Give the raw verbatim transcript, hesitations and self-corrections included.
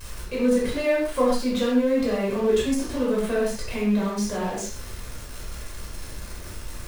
It was a clear, frosty January day on which Mister Tulliver first came downstairs.